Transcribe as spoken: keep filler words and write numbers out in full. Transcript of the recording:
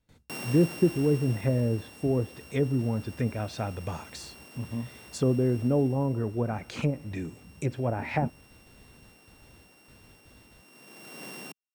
this situation has forced everyone to think outside the box. Mm-hmm. So there's no longer what I can't do. It's what I have